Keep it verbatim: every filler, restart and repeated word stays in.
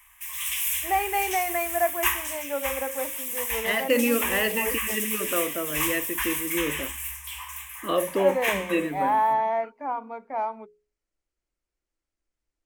नहीं नहीं नहीं नहीं मेरा क्वेश्चन चेंज हो गया, मेरा क्वेश्चन चेंज हो गया। ऐसे नहीं, ऐसे चेंज नहीं होता होता भाई, ऐसे चेंज नहीं होता। अब तो यार खामखा